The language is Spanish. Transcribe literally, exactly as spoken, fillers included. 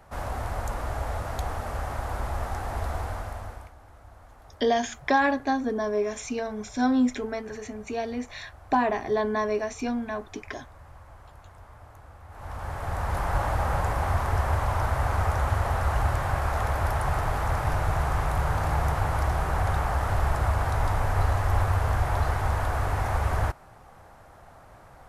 Las cartas de navegación son instrumentos esenciales para la navegación náutica.